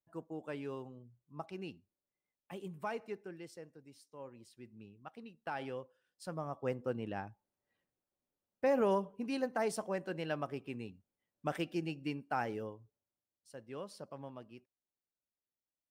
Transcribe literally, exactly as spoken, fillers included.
ko po kayong makinig. I invite you to listen to these stories with me. Makinig tayo sa mga kwento nila. Pero hindi lang tayo sa kwento nila makikinig. Makikinig din tayo sa Diyos sa pamamagitan